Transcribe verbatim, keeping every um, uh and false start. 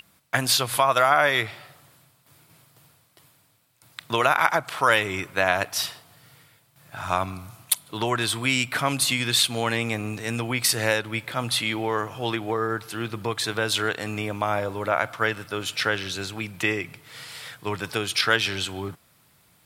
And so, Father, I, Lord, I, I pray that, um, Lord, as we come to you this morning and in the weeks ahead, we come to your holy word through the books of Ezra and Nehemiah. Lord, I pray that those treasures, as we dig, Lord, that those treasures would